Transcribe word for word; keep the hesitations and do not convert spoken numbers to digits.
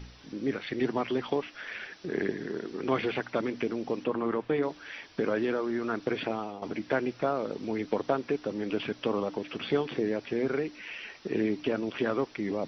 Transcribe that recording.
mira, sin ir más lejos, eh, no es exactamente en un contorno europeo, pero ayer ha habido una empresa británica muy importante, también del sector de la construcción, C H R, eh, que ha anunciado que iba